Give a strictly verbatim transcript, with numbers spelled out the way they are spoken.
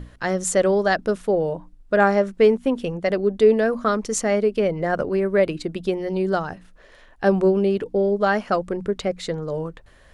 I have said all that before, but I have been thinking that it would do no harm to say it again now that we are ready to begin the new life, and will need all thy help and protection, Lord.